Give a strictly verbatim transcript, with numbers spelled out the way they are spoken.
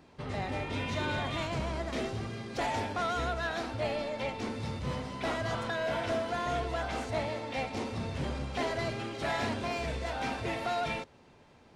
Better use your head, check for a lady. Better turn around what's said. Better use your head before you